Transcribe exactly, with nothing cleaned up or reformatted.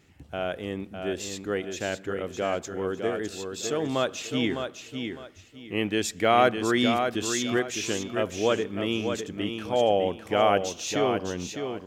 uh, in this uh, in great this chapter great of God's chapter Word. Of God's there is word. so, there is much, so here much here in this God-breathed God description of what it means to be called God's children.